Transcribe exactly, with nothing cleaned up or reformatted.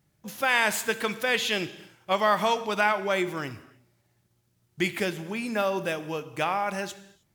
fast the confession of our hope without wavering, because we know that what God has